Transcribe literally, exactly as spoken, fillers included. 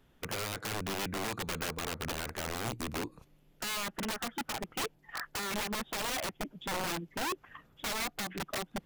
Perkenalkan diri dulu kepada para pendengar kami, Ibu. Uh, terima kasih Pak Riki. Uh, nama saya Evi Kujawanti. Saya Public Officer